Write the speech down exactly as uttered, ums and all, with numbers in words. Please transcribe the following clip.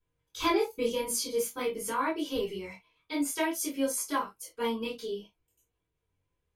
Kenneth begins to display bizarre behavior and starts to feel stalked by Nikki.